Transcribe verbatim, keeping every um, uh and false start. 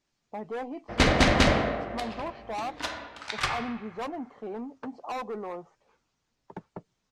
Bei der Hitze ist man so stark, dass einem die Sonnencreme ins Auge läuft.